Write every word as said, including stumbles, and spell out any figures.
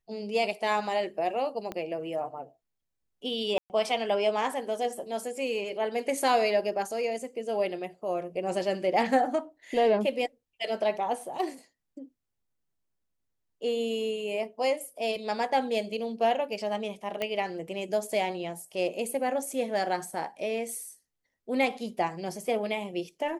un día que estaba mal el perro, como que lo vio mal. Y después ya no lo vio más, entonces no sé si realmente sabe lo que pasó y a veces pienso, bueno, mejor que no se haya enterado, Claro. que piense que está en otra casa. Y después, eh, mi mamá también tiene un perro que ya también está re grande, tiene doce años, que ese perro sí es de raza, es una Akita, no sé si alguna vez viste.